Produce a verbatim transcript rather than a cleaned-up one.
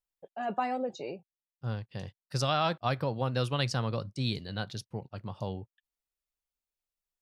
Uh, biology. Okay, because I, I I got one. There was one exam I got a D in, and that just brought like my whole